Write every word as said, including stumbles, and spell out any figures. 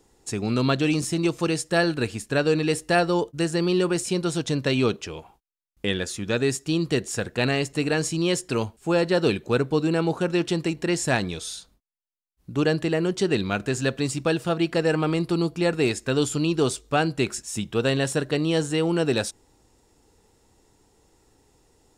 segundo mayor incendio forestal registrado en el estado desde mil novecientos ochenta y ocho. En la ciudad de Stinted, cercana a este gran siniestro, fue hallado el cuerpo de una mujer de ochenta y tres años. Durante la noche del martes, la principal fábrica de armamento nuclear de Estados Unidos, Pantex, situada en las cercanías de una de las